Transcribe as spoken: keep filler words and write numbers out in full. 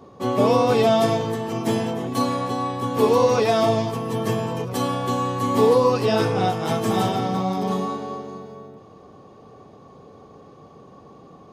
Oh yeah, oh yeah, oh yeah.